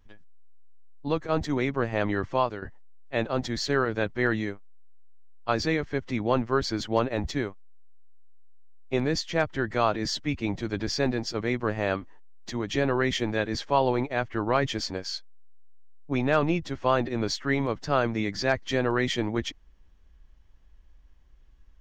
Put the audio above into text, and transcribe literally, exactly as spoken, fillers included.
Look unto Abraham your father, and unto Sarah that bare you. Isaiah fifty-one verses one and two. In this chapter God is speaking to the descendants of Abraham, to a generation that is following after righteousness. We now need to find in the stream of time the exact generation which